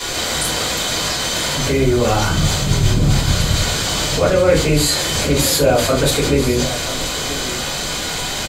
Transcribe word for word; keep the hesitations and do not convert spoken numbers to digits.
Here you are. Whatever it is, it's uh, fantastically built.